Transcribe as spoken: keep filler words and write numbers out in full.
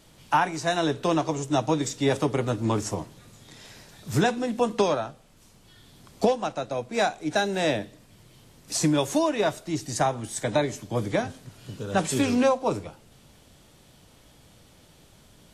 Άργησα ένα λεπτό να κόψω την απόδειξη και γι' αυτό πρέπει να τιμωρηθώ. Βλέπουμε λοιπόν τώρα κόμματα τα οποία ήταν ε, σημεοφόροι αυτής της άποψης της κατάργησης του κώδικα να ψηφίζουν νέο κώδικα.